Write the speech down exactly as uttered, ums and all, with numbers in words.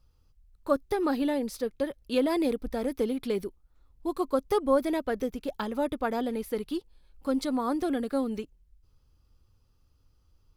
కొత్త మహిళా ఇన్స్ట్రక్టర్ ఎలా నేర్పుతారో తెలీట్లేదు. ఒక కొత్త బోధనా పద్ధతికి అలవాటు పడాలనేసరికి కొంచెం ఆందోళనగా ఉంది.